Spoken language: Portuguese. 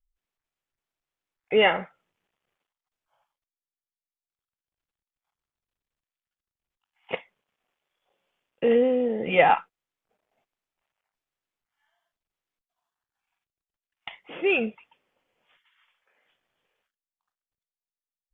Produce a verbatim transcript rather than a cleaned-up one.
Yeah. Uh, yeah. Sim,